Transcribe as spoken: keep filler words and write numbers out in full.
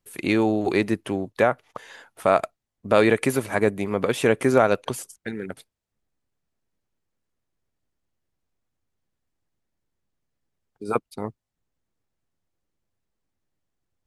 في ايه وايديت وبتاع. فبقوا يركزوا في الحاجات دي، ما بقوش يركزوا على قصة الفيلم نفسه. بالظبط اه.